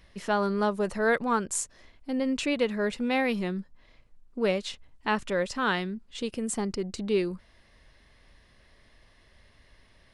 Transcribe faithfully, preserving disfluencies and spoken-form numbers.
He fell in love with her at once, and entreated her to marry him, which, after a time, she consented to do.